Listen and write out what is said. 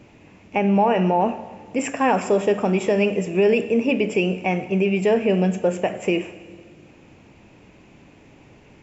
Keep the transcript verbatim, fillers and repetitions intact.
And more and more this kind of social conditioning is really inhibiting an individual human's perspective